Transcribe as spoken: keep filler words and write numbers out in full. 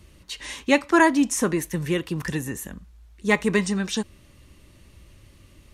Jak poradzić sobie z tym wielkim kryzysem? Jakie będziemy przechodzić?